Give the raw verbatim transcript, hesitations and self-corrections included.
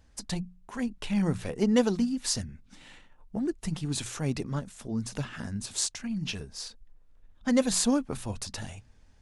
to take great care of it. It never leaves him. One would think he was afraid it might fall into the hands of strangers. I never saw it before today.